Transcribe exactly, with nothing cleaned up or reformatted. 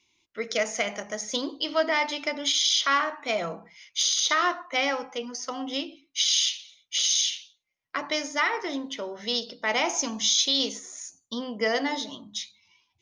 porque a seta tá assim, e vou dar a dica do chapéu. Chapéu tem o som de sh, sh. Apesar da gente ouvir que parece um X, engana a gente.